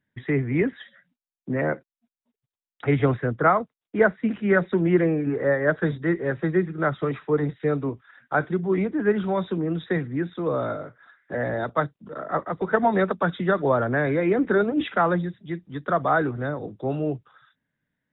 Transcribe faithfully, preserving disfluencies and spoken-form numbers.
serviços, né, região central, e assim que assumirem é, essas, de, essas designações forem sendo atribuídas, eles vão assumindo o serviço a, é, a, a, a qualquer momento a partir de agora, né? E aí entrando em escalas de, de, de trabalho, né? Como